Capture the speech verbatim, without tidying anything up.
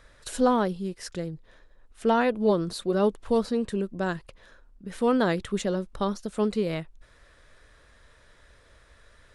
"Fly," he exclaimed, "fly at once, without pausing to look back. Before night we shall have passed the frontier."